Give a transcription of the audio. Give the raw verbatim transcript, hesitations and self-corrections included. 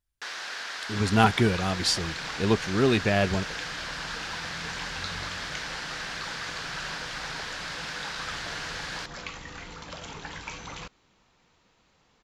It was not good, obviously. It looked really bad when...